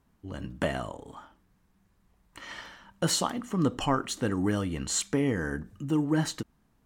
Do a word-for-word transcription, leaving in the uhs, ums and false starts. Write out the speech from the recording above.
Lynn Bell. Aside from the parts that Aurelian spared, the rest of